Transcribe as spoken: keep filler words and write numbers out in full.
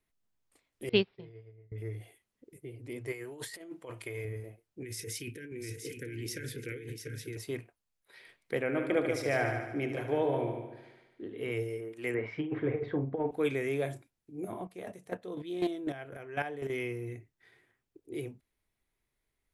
Sí, sí. eh, eh, de- deducen porque necesitan eh, estabilizarse otra vez, por así decirlo. Pero no creo que sea, mientras vos eh, le desinfles eso un poco y le digas, no, quédate, está todo bien, ha- hablale de, eh,